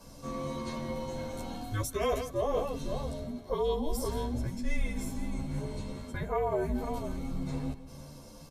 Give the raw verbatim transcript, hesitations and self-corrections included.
Now stop, stop. Pose. Say cheese. Say hi.